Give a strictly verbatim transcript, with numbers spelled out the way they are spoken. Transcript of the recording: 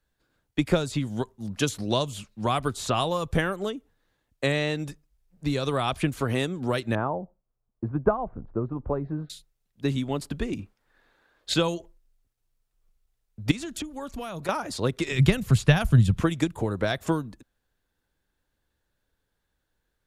because he r- just loves Robert Saleh, apparently. And the other option for him right now is the Dolphins. Those are the places that he wants to be. So these are two worthwhile guys. Like, again, for Stafford, he's a pretty good quarterback. For